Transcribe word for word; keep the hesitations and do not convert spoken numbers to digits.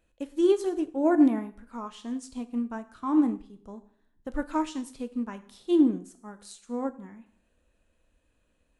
If these are the ordinary precautions taken by common people, the precautions taken by kings are extraordinary.